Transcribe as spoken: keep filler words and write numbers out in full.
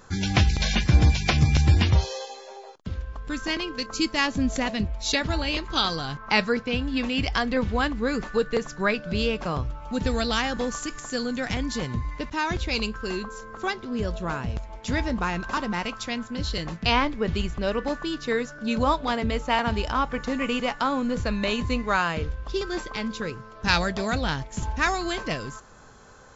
Presenting the two thousand seven Chevrolet Impala. Everything you need under one roof with this great vehicle. With a reliable six-cylinder engine, the powertrain includes front-wheel drive, driven by an automatic transmission. And with these notable features, you won't want to miss out on the opportunity to own this amazing ride. Keyless entry, power door locks, power windows,